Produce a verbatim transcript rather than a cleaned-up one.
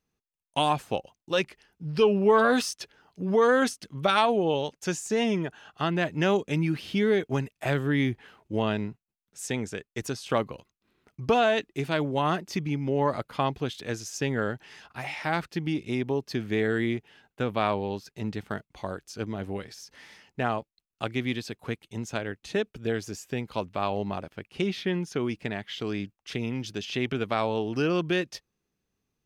awful. Like the worst, worst vowel to sing on that note. And you hear it when everyone sings it. It's a struggle. But if I want to be more accomplished as a singer, I have to be able to vary the vowels in different parts of my voice. Now, I'll give you just a quick insider tip. There's this thing called vowel modification, so we can actually change the shape of the vowel a little bit